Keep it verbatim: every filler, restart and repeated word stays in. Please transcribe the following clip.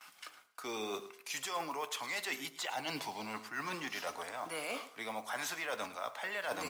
그 규정으로 정해져 있지 않은 부분을 불문율이라고 해요. 네. 우리가 뭐 관습이라든가 판례라든가